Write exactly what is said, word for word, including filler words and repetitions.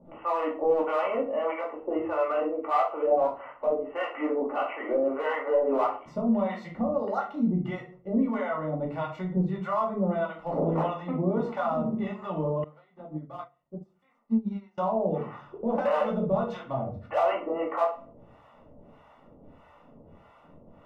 solid all doing it, and we got to see some amazing parts of our, like you said, beautiful country. We're very, very lucky. In some ways, you're kind of lucky to get anywhere around the country because you're driving around in possibly one of the worst cars in the world, a V W Buck. It's fifty years old. What happened with the budget, mate? I think it cost